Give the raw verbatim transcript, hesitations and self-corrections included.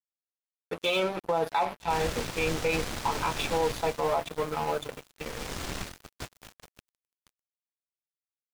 The game was advertised as being based on actual psychological knowledge and experience.